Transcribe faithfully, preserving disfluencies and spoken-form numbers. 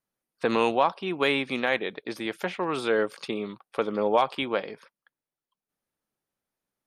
The Milwaukee Wave United is the official reserve team for the Milwaukee Wave.